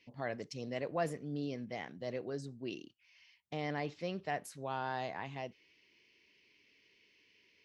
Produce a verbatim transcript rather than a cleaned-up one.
part of the team, that it wasn't me and them, that it was we. And I think that's why I had